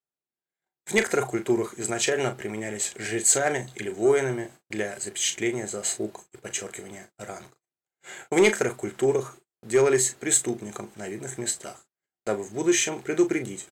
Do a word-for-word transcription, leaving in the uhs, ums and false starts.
В некоторых культурах изначально применялись жрецами или воинами для запечатления заслуг и подчеркивания ранга. В некоторых культурах делались преступником на видных местах, дабы в будущем предупредить